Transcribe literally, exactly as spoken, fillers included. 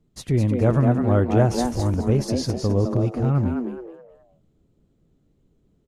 Industry and government largesse form the basis of the local economy.